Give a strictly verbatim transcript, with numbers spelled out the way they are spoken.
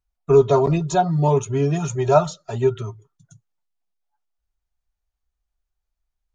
Protagonitzen molts vídeos virals a YouTube.